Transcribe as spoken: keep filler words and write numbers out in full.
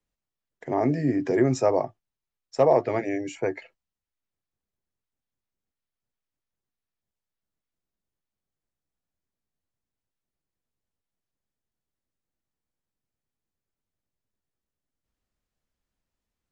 كان عندي تقريبا سبعة، سبعة أو تمانية يعني مش فاكر.